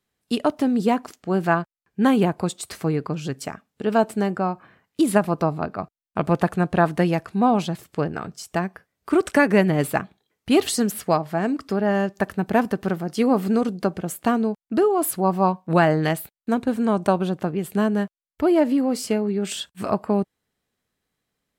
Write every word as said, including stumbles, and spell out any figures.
i o tym, jak wpływa na jakość Twojego życia prywatnego i zawodowego, albo tak naprawdę jak może wpłynąć, tak? Krótka geneza. Pierwszym słowem, które tak naprawdę prowadziło w nurt dobrostanu, było słowo wellness. Na pewno dobrze Tobie znane. Pojawiło się już w około